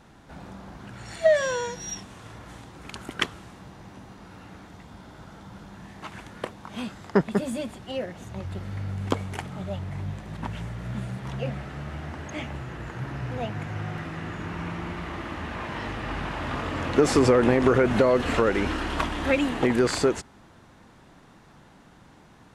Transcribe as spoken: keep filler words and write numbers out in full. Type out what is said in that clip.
It is its ears, I think. I think. Ear. I think. This is our neighborhood dog, Freddy. Freddy. He just sits